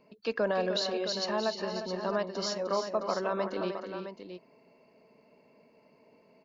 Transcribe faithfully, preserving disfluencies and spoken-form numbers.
Pikki kõnelusi ja siis hääletasid mind ametisse Euroopa Parlamendi liikmeks.